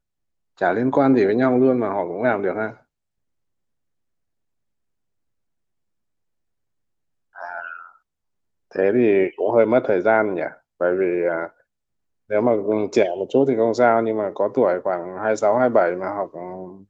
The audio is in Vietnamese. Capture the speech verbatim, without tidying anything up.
Chả liên quan gì với nhau luôn mà họ cũng làm được ha. Thế thì cũng hơi mất thời gian nhỉ, bởi vì à, nếu mà trẻ một chút thì không sao, nhưng mà có tuổi khoảng hai sáu hai bảy mà học